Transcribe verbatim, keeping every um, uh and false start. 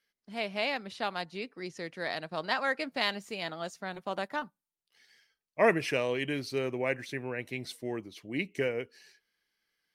Hey, hey, I'm Michelle Magdziuk, researcher at N F L Network and fantasy analyst for N F L dot com. All right, Michelle, it is uh, the wide receiver rankings for this week. Uh,